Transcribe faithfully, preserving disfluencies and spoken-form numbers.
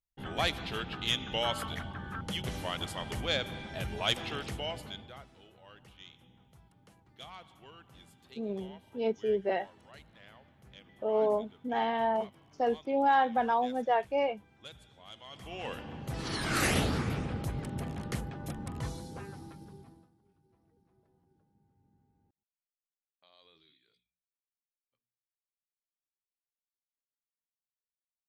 Life Church in Boston. You can find us on the web at life church boston dot org. God's word is taking hmm, off ये चीज है right now and तो मैं चलती हूँ यार बनाऊँ मैं जाके Let's climb on board.